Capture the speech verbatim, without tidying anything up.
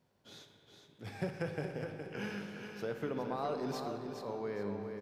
Så jeg føler mig meget elsket, og øh,